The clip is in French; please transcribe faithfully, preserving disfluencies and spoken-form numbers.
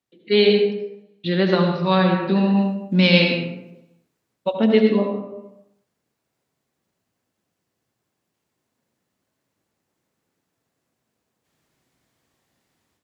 Et je les envoie et tout, mais ils font pas d'efforts.